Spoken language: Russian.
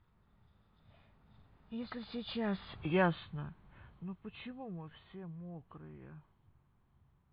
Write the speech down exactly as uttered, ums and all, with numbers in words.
Если сейчас ясно, ну почему мы все мокрые?